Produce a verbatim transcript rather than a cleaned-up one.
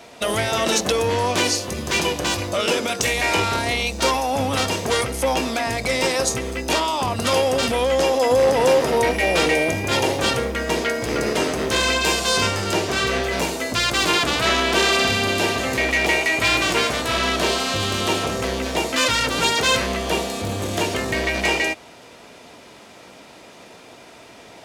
Around his doors, Liberty, I ain't gonna work for Maggie's pa no more.